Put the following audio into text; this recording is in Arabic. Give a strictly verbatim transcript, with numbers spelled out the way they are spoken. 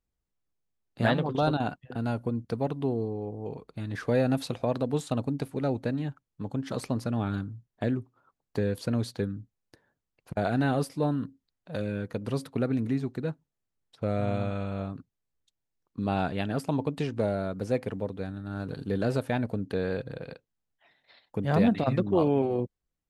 يا مع اني عم كنت والله شاطر انا فيها. انا كنت برضو يعني شويه نفس الحوار ده. بص انا كنت في اولى وتانية، ما كنتش اصلا ثانوي عام حلو، كنت في ثانوي ستيم. فانا اصلا آه، كانت دراستي كلها بالانجليزي وكده. ف اه. ما يعني اصلا ما كنتش ب- بذاكر برضو، يعني انا للاسف يعني كنت يا كنت عم يعني انتوا ايه عندكم ما-